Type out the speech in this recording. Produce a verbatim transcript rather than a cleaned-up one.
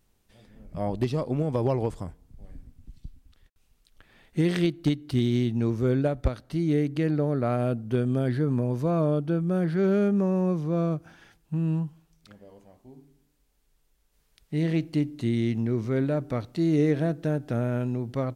Alors déjà, au moins, on va voir le refrain. Erititi, nouvelle la partie égalant là. Demain je m'en vais, demain je m'en vais. Hmm. Erititi, nouvelle la partie et rintintin, nous partons.